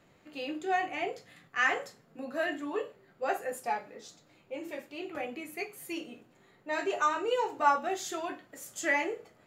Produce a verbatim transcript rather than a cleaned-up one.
came to an end and Mughal rule was established in fifteen twenty-six C E. Now the army of Babur showed strength